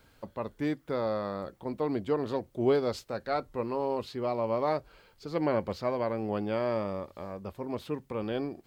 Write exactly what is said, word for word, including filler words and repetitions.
El partit eh, contra el Migjorn és el cuer destacat, però no s'hi va a la badar. La setmana passada varen guanyar eh, de forma sorprenent